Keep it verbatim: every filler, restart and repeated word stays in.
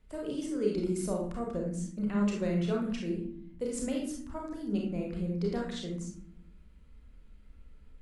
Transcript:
Though easily did he solve problems in algebra and geometry that his mates promptly nicknamed him Deductions.